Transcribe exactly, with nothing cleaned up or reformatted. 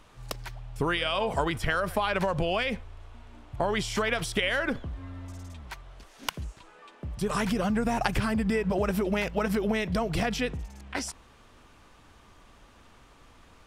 three oh. Are we terrified of our boy? Are we straight up scared? Did I get under that? I kind of did, but what if it went? What if it went? Don't catch it. I